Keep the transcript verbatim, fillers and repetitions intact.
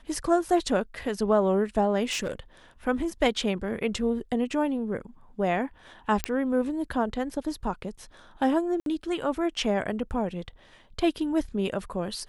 His clothes they took, as a well-ordered valet should, from his bedchamber into an adjoining room, where, after removing the contents of his pockets, I hung them neatly over a chair and departed, taking with me, of course,